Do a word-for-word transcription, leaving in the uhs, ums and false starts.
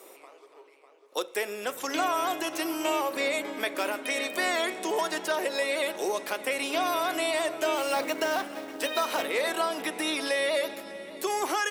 ओ तेन फुलां दे जिन्ना वेट मैं करा तेरी वेट तू हो जा चाहे लेट ओ अखां तेरियां ने ऐदां लगदा जिद्दां हरे रंग दी लेक तू हर